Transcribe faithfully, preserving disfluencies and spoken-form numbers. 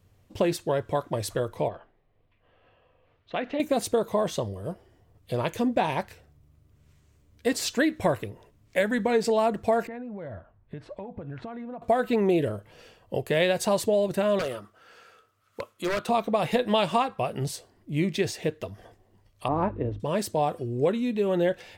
place where I park my spare car. So I take that spare car somewhere, and I come back. It's street parking. Everybody's allowed to park anywhere. It's open. There's not even a parking meter. Okay, that's how small of a town I am. You want to talk about hitting my hot buttons? You just hit them. Ah, is my spot. What are you doing there?